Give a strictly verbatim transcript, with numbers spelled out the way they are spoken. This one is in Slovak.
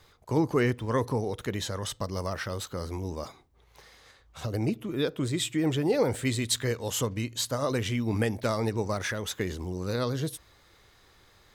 Koľko je tu rokov, odkedy sa rozpadla Varšavská zmluva. Ale my tu, ja tu zistujem, že nielen fyzické osoby stále žijú mentálne vo Varšavskej zmluve, ale že